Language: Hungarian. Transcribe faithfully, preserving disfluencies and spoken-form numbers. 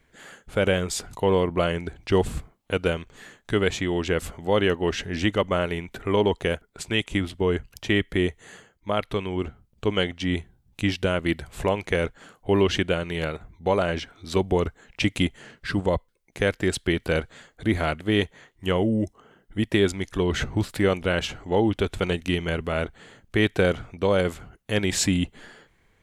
Ferenc, Colorblind, Zsoff, Edem, Kövesi József, Varjagos, Zsiga Bálint, Loloke, Snake Hughes-boy, Csépé, Márton úr, Tomek G, Kis Dávid, Flanker, Hollósi Dániel, Balázs, Zobor, Csiki, Suvap, Kertész Péter, Richard V, Nyau, Vitéz Miklós, Huszti András, Vault ötvenegy Gamerbar, Péter, Daev, Enisi,